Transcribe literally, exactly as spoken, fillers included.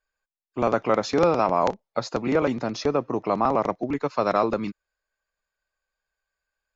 La Declaració de Davao establia la intenció de proclamar la República Federal de Mindanao.